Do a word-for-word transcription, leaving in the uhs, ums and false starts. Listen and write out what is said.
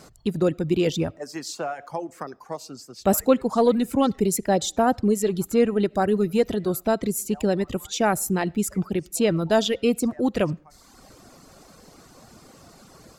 и вдоль побережья. Поскольку холодный фронт пересекает штат, мы зарегистрировали порывы ветра до ста тридцати километров в час на Альпийском хребте, но даже этим утром